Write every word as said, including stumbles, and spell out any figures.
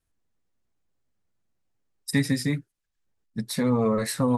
Sí, sí, sí. De hecho, eso